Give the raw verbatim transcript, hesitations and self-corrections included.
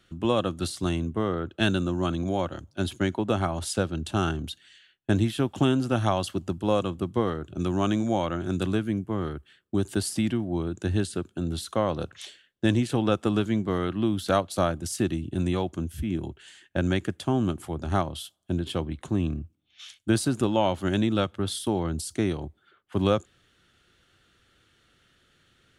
the blood of the slain bird, and in the running water, and sprinkle the house seven times. And he shall cleanse the house with the blood of the bird, and the running water, and the living bird, with the cedar wood, the hyssop, and the scarlet. Then he shall let the living bird loose outside the city in the open field, and make atonement for the house, and it shall be clean. This is the law for any leprous sore and scale, for the leper